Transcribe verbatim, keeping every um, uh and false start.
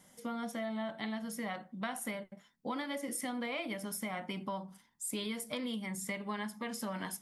van a hacer en la, en la sociedad va a ser una decisión de ellas, o sea, tipo, si ellos eligen ser buenas personas,